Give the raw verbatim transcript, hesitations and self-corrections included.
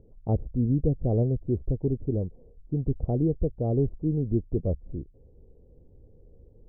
আজ টিভিটা চালানোর চেষ্টা করেছিলাম, কিন্তু খালি একটা কালো স্ক্রিনই দেখতে পাচ্ছি।